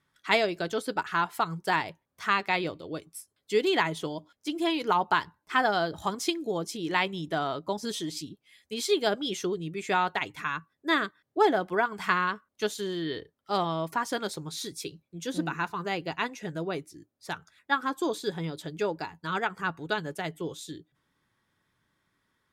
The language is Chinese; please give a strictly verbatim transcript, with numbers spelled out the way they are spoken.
还有一个就是把它放在它该有的位置。举例来说，今天老板他的皇亲国戚来你的公司实习，你是一个秘书，你必须要带他，那为了不让他就是呃发生了什么事情，你就是把他放在一个安全的位置上、嗯、让他做事很有成就感，然后让他不断的在做事。